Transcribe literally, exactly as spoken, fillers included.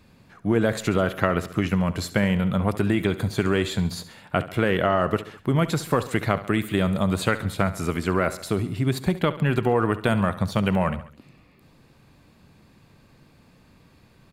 will extradite Carlos Puigdemont to Spain and, and what the legal considerations at play are. But we might just first recap briefly on, on the circumstances of his arrest. So he, he was picked up near the border with Denmark on Sunday morning.